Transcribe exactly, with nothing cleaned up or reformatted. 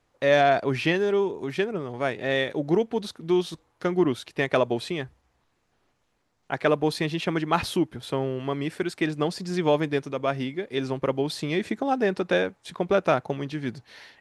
É o gênero. O gênero não, vai. É o grupo dos, dos cangurus, que tem aquela bolsinha. Aquela bolsinha a gente chama de marsúpio. São mamíferos que eles não se desenvolvem dentro da barriga, eles vão pra bolsinha e ficam lá dentro até se completar como indivíduo.